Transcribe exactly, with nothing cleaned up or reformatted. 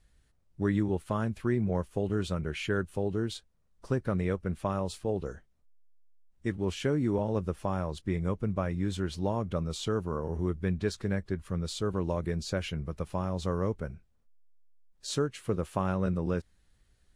Where you will find three more folders under Shared Folders, click on the Open Files folder. It will show you all of the files being opened by users logged on the server or who have been disconnected from the server login session, but the files are open. Search for the file in the list.